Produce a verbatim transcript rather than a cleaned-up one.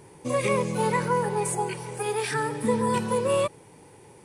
तेरे हाथ में अपने